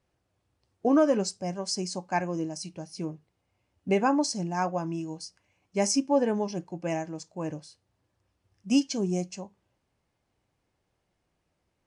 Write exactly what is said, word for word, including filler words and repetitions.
Uno de los perros se hizo cargo de la situación. Bebamos el agua, amigos, y así podremos recuperar los cueros. Dicho y hecho,